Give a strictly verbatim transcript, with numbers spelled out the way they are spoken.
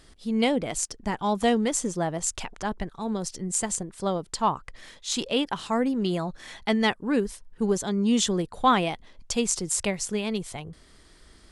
He noticed that although Missus Levis kept up an almost incessant flow of talk, she ate a hearty meal, and that Ruth, who was unusually quiet, tasted scarcely anything.